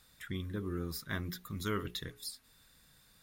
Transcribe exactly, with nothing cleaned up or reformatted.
between Liberals and Conservatives.